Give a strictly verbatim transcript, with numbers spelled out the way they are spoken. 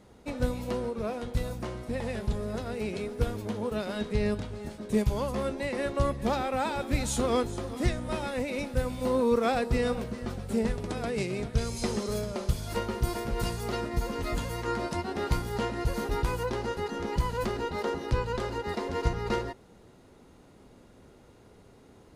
Temone paradison, tema ainda muradem, tema ainda murad.